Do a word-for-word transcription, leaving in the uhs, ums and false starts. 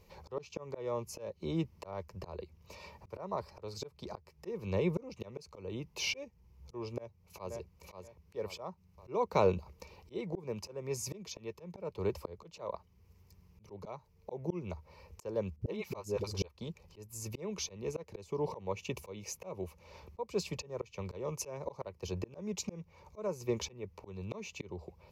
rozciągające i tak dalej. W ramach rozgrzewki aktywnej wyróżniamy z kolei trzy różne fazy. Faza pierwsza, lokalna. Jej głównym celem jest zwiększenie temperatury Twojego ciała. Druga, ogólna. Celem tej fazy rozgrzewki jest zwiększenie zakresu ruchomości Twoich stawów poprzez ćwiczenia rozciągające o charakterze dynamicznym oraz zwiększenie płynności ruchu,